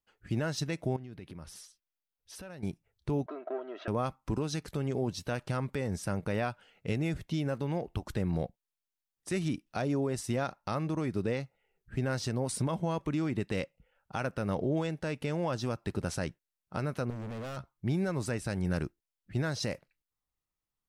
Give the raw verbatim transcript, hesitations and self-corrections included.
フィナンシェで購入できます。さらに、トークン購入者はプロジェクトに応じたキャンペーン参加や エヌエフティー などの特典も。ぜひ iOS や Android でフィナンシェのスマホアプリを入れて新たな応援体験を味わってください。あなたの夢がみんなの財産になる。フィナンシェ。